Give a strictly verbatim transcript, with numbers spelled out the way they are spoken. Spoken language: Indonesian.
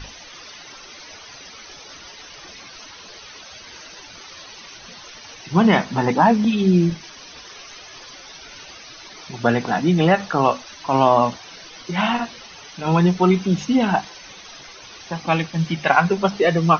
Cuman ya balik lagi, balik lagi ngeliat kalau kalau ya namanya politisi ya, setiap kali pencitraan tuh pasti ada mak